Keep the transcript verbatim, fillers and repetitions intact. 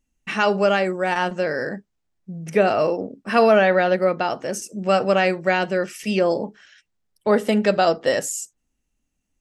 how would I rather go? How would I rather go about this? What would I rather feel or think about this?